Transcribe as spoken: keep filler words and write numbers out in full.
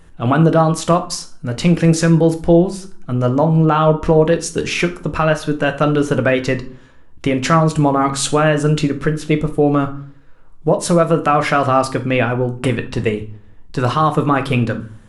And when the dance stops, and the tinkling cymbals pause, and the long loud plaudits that shook the palace with their thunders had abated, the entranced monarch swears unto the princely performer, "Whatsoever thou shalt ask of me, I will give it to thee, to the half of my kingdom,